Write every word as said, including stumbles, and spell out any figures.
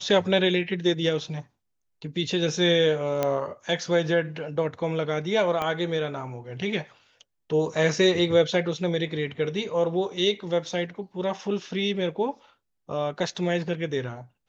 से अपने रिलेटेड दे दिया उसने कि पीछे जैसे x Y Z dot com लगा दिया और आगे मेरा नाम हो गया, ठीक है। तो ऐसे एक वेबसाइट उसने मेरी क्रिएट कर दी और वो एक वेबसाइट को पूरा फुल फ्री मेरे को कस्टमाइज करके दे रहा है।